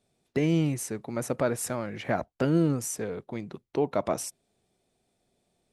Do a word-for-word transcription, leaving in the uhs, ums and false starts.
tensa, começa a aparecer umas reatância com indutor, capacitor.